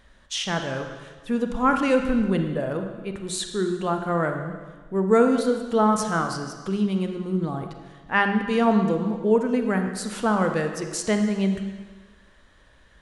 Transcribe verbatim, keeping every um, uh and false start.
Shadow. Through the partly opened window, it was screwed like our own, were rows of glass houses gleaming in the moonlight, and beyond them orderly ranks of flower beds extending into